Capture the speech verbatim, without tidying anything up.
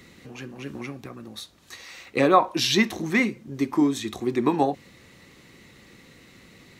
Manger, manger, manger en permanence. Et alors, j'ai trouvé des causes, j'ai trouvé des moments.